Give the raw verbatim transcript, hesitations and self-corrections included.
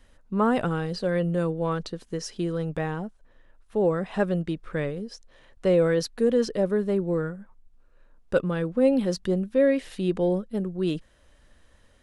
My eyes are in no want of this healing bath, for, heaven be praised, they are as good as ever they were. But my wing has been very feeble and weak.